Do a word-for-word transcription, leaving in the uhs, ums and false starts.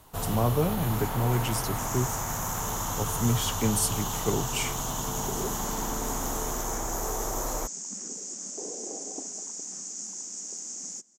His mother and acknowledges the truth of Mishkin's reproach.